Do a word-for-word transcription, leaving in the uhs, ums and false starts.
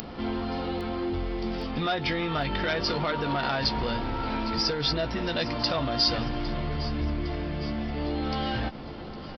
In my dream, I cried so hard that my eyes bled, because there was nothing that I could tell myself.